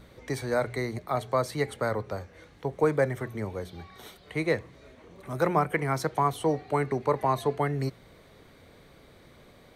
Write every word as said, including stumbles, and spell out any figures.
तीस हज़ार के आसपास ही एक्सपायर होता है, तो कोई बेनिफिट नहीं होगा इसमें, ठीक है। अगर मार्केट यहाँ से पाँच सौ पॉइंट ऊपर, पाँच सौ पॉइंट नीचे